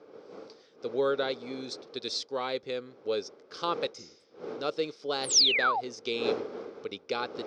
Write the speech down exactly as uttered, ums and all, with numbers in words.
The word I used to describe him was competent. Nothing flashy about his game, but he got the